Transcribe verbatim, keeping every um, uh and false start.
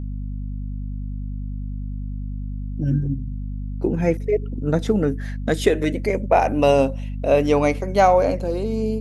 Ừ. Cũng hay phết, nói chung là nói chuyện với những cái bạn mà ờ, nhiều ngành khác nhau ấy anh thấy